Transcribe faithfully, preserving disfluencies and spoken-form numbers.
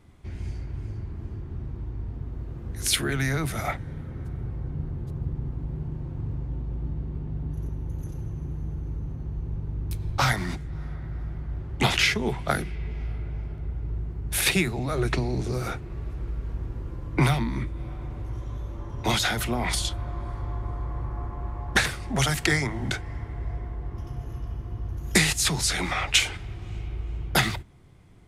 It's really over. I'm not sure. I feel a little uh, numb. What I've lost. What I've gained. It's all so much.